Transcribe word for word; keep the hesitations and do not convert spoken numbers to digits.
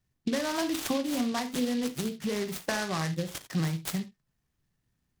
Ben ona bir sorayım. Belki elinde iyi playlistler vardır sıkma için.